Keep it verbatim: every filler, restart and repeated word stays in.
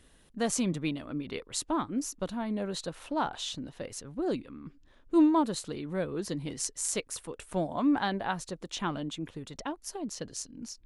There seemed to be no immediate response, but I noticed a flush in the face of William, who modestly rose in his six-foot form and asked if the challenge included outside citizens.